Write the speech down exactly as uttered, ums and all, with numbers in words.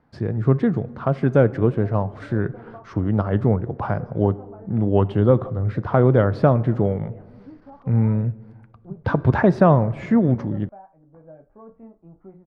你说这种它是在哲学上是属于哪一种流派呢？我我觉得可能是它有点像这种，嗯，它不太像虚无主义。